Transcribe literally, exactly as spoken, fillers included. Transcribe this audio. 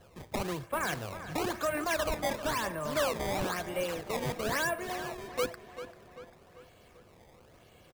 Bufano, un colmado de bufano. No me hables, no me hables.